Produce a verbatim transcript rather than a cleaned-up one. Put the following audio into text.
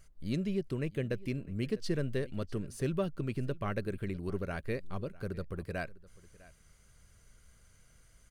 இந்தியத் துணைக் கண்டத்தின் மிகச்சிறந்த மற்றும் செல்வாக்கு மிகுந்த பாடகர்களில் ஒருவராக அவர் கருதப்படுகிறார்.